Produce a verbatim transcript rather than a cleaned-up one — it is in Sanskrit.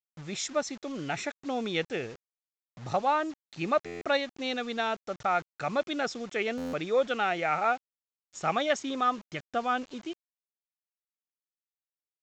विश्वसितुं न शक्नोमि यत् भवान् किमपि प्रयत्नेन विना तथा कमपि न सूचयन् परियोजनायाः समयसीमां त्यक्तवान् इति।